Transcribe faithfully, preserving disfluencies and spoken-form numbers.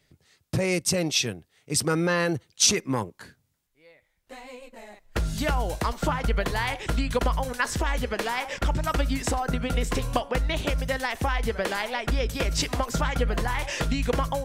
Pay attention. It's my man Chipmunk. Yeah. Baby. Yo, I'm fire but like, league on my own, that's fire but like. Couple other youths are doing this thing, but when they hear me, they're like fire but like, like yeah, yeah, Chipmunk's fire but like, league on my own.